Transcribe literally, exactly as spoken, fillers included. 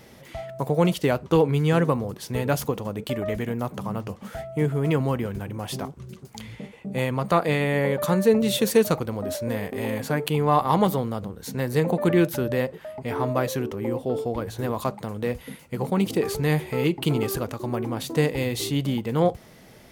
まあ、ここに来てやっとミニアルバムをですね出すことができるレベルになったかなというふうに思えるようになりました。えー、また、えー、完全自主制作でもですね、えー、最近は Amazon などですね全国流通で、えー、販売するという方法がですね分かったので、えー、ここに来てですね、えー、一気に熱が高まりまして、えー、シーディー での